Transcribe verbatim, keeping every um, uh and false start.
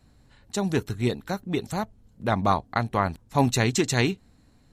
trong việc thực hiện các biện pháp đảm bảo an toàn phòng cháy chữa cháy.